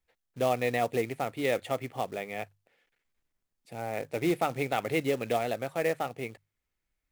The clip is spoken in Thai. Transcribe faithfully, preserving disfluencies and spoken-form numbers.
ดอนในแนวเพลงที่ฟังพี่แบบชอบฮิปฮอปอะไรเงี้ยใช่แต่พี่ฟังเพลงต่างประเทศเยอะเหมือนดอนแหละไม่ค่อยได้ฟังเพลง